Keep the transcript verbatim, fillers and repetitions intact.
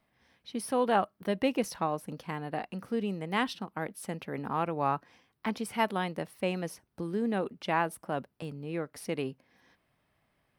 She sold out the biggest halls in Canada, including the National Arts Centre in Ottawa, and she's headlined the famous Blue Note Jazz Club in New York City.